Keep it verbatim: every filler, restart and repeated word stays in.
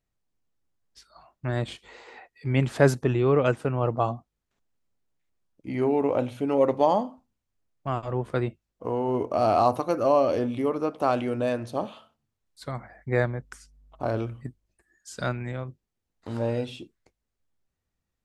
ماشي. مين فاز باليورو ألفين وأربعة؟ يورو ألفين وأربعة. معروفة دي. أو- اعتقد اه اليورو ده بتاع اليونان، صح؟ صح جامد. حلو. اسألني يلا. ماشي.